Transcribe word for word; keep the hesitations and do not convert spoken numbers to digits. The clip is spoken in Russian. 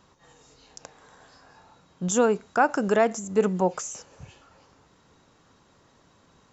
джой как играть в sberbox